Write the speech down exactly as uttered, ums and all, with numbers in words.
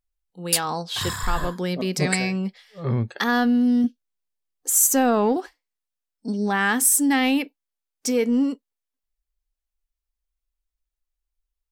we all should probably be doing. Okay. Okay. Um, so last night didn't